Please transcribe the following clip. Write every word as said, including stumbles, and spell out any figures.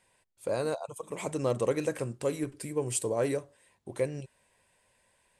فانا انا فاكره لحد النهارده، الراجل ده كان طيب طيبه مش طبيعيه. وكان